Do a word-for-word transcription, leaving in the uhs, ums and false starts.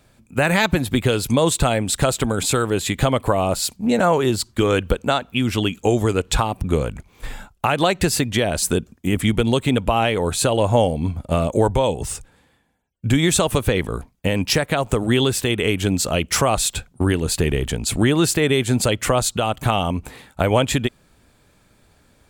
That happens because most times customer service you come across, you know, is good, but not usually over the top good. I'd like to suggest that if you've been looking to buy or sell a home uh, or both, do yourself a favor and check out the Real Estate Agents I Trust Real Estate Agents. real estate agents I trust dot com. I want you to